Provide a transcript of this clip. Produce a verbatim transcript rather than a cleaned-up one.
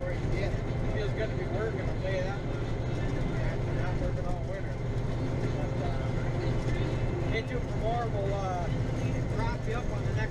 Yeah, it feels good to be working, I'll tell you that much. Yeah, I'm working all winter. But, uh, into for more, we'll uh, drop you up on the next